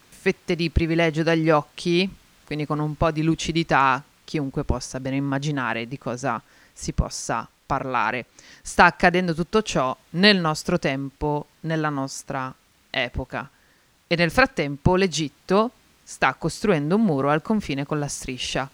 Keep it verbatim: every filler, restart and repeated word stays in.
fette di privilegio dagli occhi, quindi con un po' di lucidità chiunque possa ben immaginare di cosa si possa parlare. Sta accadendo tutto ciò nel nostro tempo, nella nostra epoca. E nel frattempo l'Egitto sta costruendo un muro al confine con la Striscia.